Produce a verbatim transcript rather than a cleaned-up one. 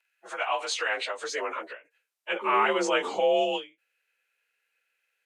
for the Elvis Duran show for Z one hundred. And I was like, holy